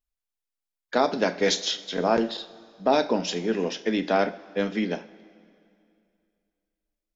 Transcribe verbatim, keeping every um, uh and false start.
Cap d'aquests treballs va aconseguir-los editar en vida.